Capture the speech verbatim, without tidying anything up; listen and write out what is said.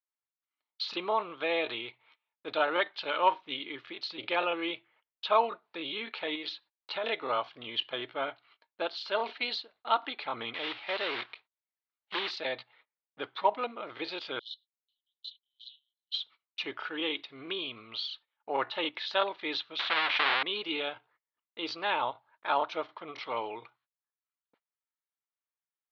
Simon Verdi, the director of the Uffizi Gallery, told the U K's Telegraph newspaper that selfies are becoming a headache. He said, "The problem of visitors to create memes or take selfies for social media is now out of control."